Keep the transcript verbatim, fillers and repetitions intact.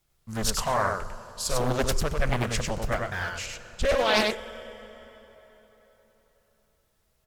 this card. So let's put them in a triple threat match. Jay White